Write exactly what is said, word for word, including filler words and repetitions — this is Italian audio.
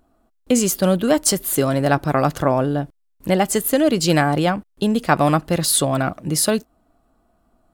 Esistono due accezioni della parola troll. Nell'accezione originaria indicava una persona, di solito